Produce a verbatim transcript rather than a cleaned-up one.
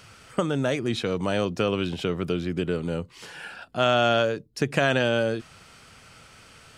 from The Nightly Show, my old television show, for those of you that don't know, uh, to kind of